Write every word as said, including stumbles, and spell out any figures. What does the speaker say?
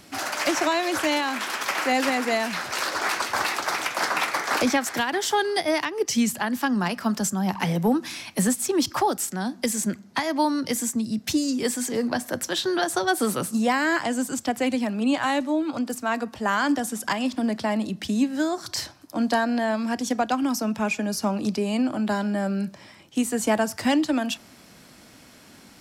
Ich freue mich sehr. Sehr, sehr, sehr. Ich habe es gerade schon äh, angeteast. Anfang Mai kommt das neue Album. Es ist ziemlich kurz, ne? Ist es ein Album? Ist es eine E P? Ist es irgendwas dazwischen? Was, was ist es? Ja, also es ist tatsächlich ein Mini-Album und es war geplant, dass es eigentlich nur eine kleine E P wird. Und dann ähm, hatte ich aber doch noch so ein paar schöne Songideen und dann ähm, hieß es, ja, das könnte man schon